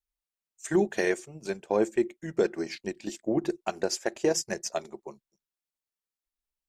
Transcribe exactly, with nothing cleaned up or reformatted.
Flughäfen sind häufig überdurchschnittlich gut an das Verkehrsnetz angebunden.